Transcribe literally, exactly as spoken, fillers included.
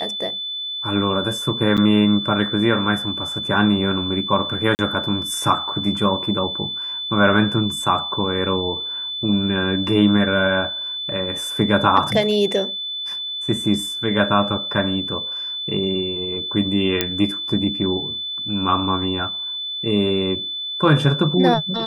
a te. Allora, adesso che mi, mi parli così, ormai sono passati anni, io non mi ricordo perché io ho giocato un sacco di giochi dopo, ma veramente un sacco, ero un eh, gamer eh, eh, sfegatato. Accanito. Sì, sì, sfegatato, accanito, e quindi di tutto e di più, mamma mia. E poi a un certo No, punto